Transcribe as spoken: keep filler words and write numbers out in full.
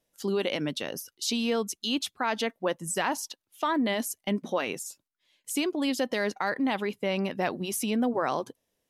fluid images. She yields each project with zest, fondness, and poise. Sim believes that there is art in everything that we see in the world,